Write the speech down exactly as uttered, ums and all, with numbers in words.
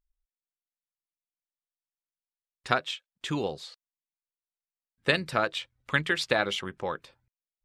Touch Tools. Then touch Printer Status Report.